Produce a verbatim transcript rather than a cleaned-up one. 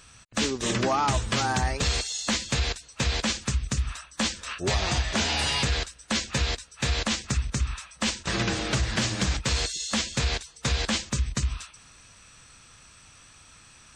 to the wild thing. Wild thing.